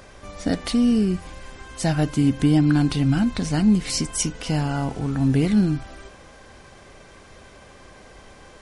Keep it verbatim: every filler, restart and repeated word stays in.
satria zava-dehibe amin'Andriamanitra zany ny fisitsika olombelona